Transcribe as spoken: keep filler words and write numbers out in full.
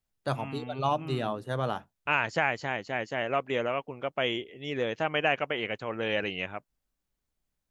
แต่ขอืองพี่มันรอบเดียวมใช่ป่ะล่ะอ่าใช่ใช่ใช่ใช่รอบเดียวแล้วก็คุณก็ไปนี่เลยถ้าไม่ได้ก็ไปเอกชนเลยอะไรอย่างเงี้ยครับ